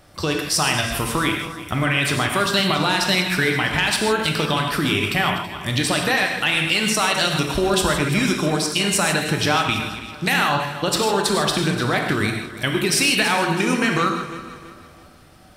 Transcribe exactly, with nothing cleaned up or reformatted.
Click sign up for free. I'm going to enter my first name, my last name, create my password, and click on create account. And just like that, I am inside of the course where I can view the course inside of Kajabi. Now, let's go over to our student directory, and we can see that our new member